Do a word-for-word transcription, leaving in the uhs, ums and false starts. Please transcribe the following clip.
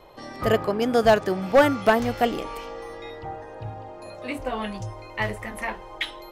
Te recomiendo darte un buen baño caliente. Listo, Bonnie. A descansar.